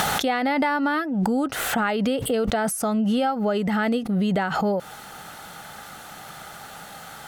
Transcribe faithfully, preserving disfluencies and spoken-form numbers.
क्यानाडामा, good Friday एउटा सङ्घीय वैधानिक बिदा हो।